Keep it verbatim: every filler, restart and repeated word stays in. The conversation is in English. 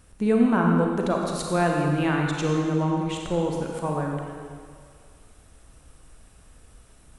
The young man looked the doctor squarely in the eyes during the longish pause that followed.